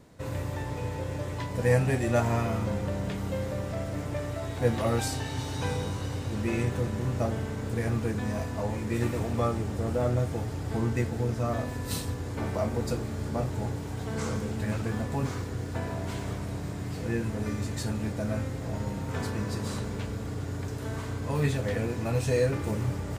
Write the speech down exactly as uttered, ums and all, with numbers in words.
three hundred ilahang five hours gabi ito buntag three hundred niya ako ibili na kong bagay pagkadala ko full day ko kung sa paambot sa bangko three hundred na po so yun balik six hundred na lang ang expenses okay siya kaya nano siya aircon